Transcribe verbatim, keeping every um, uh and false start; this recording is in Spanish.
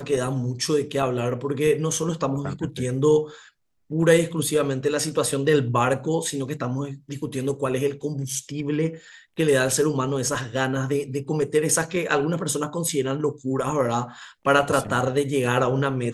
que da mucho de qué hablar, porque no solo estamos Totalmente. discutiendo pura y exclusivamente la situación del barco, sino que estamos discutiendo cuál es el combustible que le da al ser humano esas ganas de, de cometer esas que algunas personas consideran locuras, ¿verdad? Para Sí, tratar de llegar a una meta